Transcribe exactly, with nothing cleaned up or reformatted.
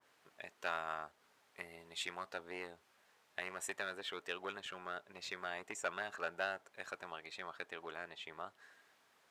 את הנשימות אוויר, האם עשיתם איזשהו תרגול נשימה, נשימה, הייתי שמח לדעת איך אתם מרגישים אחרי תרגולי הנשימה.